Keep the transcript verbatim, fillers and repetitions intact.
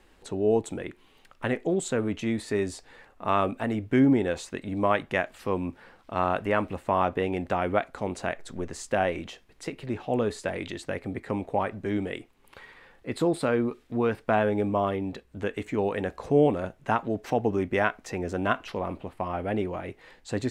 towards me. And it also reduces um, any boominess that you might get from uh, the amplifier being in direct contact with a stage. Particularly hollow stages, they can become quite boomy. It's also worth bearing in mind that if you're in a corner, that will probably be acting as a natural amplifier anyway. So just